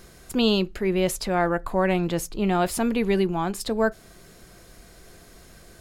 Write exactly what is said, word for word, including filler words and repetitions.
Me previous to our recording, just, you know, if somebody really wants to work